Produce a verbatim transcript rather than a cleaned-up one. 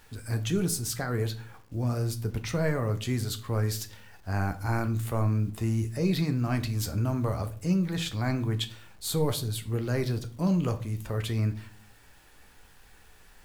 Uh, Judas Iscariot was the betrayer of Jesus Christ, uh, and from the eighteen nineties a number of English language sources related unlucky thirteen